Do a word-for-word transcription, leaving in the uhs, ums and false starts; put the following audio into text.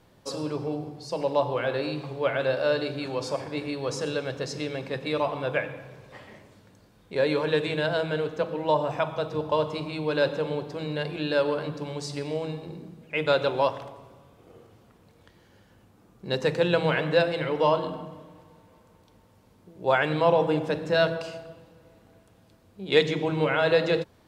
رسوله صلى الله عليه وعلى آله وصحبه وسلم تسليما كثيرا. أما بعد، يا أيها الذين آمنوا اتقوا الله حق تقاته ولا تموتن إلا وأنتم مسلمون. عباد الله، نتكلم عن داء عضال وعن مرض فتاك يجب المعالجة